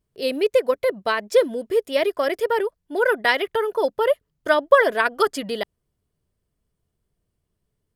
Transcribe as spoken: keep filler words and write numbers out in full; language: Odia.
ଏମିତି ଗୋଟେ ବାଜେ ମୁଭି ତିଆରି କରିଥିବାରୁ ମୋର ଡାଇରେକ୍ଟରଙ୍କ ଉପରେ ପ୍ରବଳ ରାଗ ଚିଡ଼ିଲା ।